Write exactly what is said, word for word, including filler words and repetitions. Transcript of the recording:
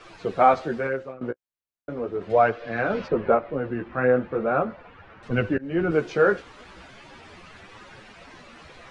So Pastor Dave's on vacation with his wife Ann, so definitely be praying for them. And if you're new to the church,